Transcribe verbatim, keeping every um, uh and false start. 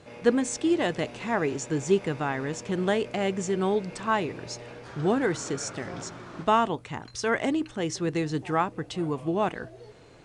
The mosquito that carries the Zika virus can lay eggs in old tires, water cisterns, bottle caps, or any place where there's a drop or two of water.